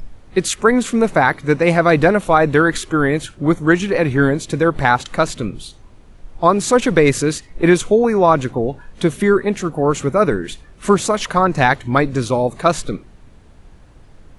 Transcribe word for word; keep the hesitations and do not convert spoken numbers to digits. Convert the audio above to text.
It springs from the fact that they have identified their experience with rigid adherence to their past customs. On such a basis, it is wholly logical to fear intercourse with others, for such contact might dissolve custom.